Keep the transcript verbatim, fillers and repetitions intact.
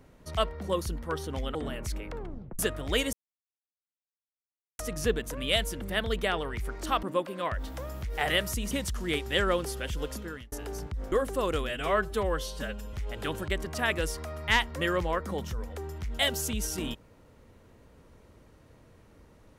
up close and personal in a landscape. Visit the latest exhibits in the Anson Family Gallery for top-provoking art. At M C, kids create their own special experiences. Your photo at our doorstep. And don't forget to tag us at Miramar Cultural. M C C.